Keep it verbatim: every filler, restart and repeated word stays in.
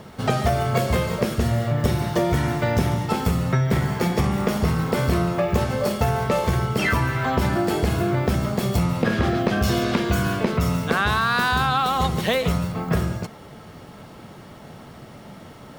Now, hey.